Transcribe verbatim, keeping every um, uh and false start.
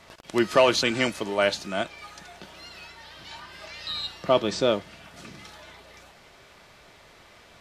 We've probably seen him for the last tonight. Probably so.